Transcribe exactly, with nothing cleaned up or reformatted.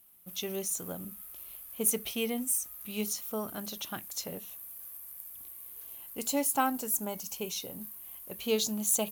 Jerusalem, his appearance beautiful and attractive. The two standards meditation appears in the second